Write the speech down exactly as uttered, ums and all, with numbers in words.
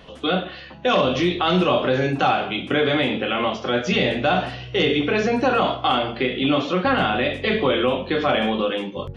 e oggi andrò a presentarvi brevemente la nostra azienda e vi presenterò anche il nostro canale e quello che faremo d'ora in poi.